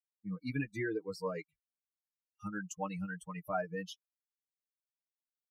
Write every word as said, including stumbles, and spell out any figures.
you know, even a deer that was like one twenty, one twenty-five inch,